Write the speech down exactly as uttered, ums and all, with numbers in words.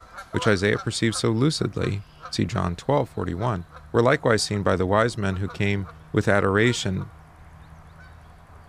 which Isaiah perceived so lucidly, see John twelve forty-one, were likewise seen by the wise men who came with adoration